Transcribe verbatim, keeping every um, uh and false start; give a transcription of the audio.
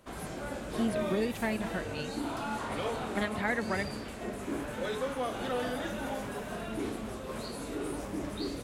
He's really trying to hurt me. And I'm tired of running.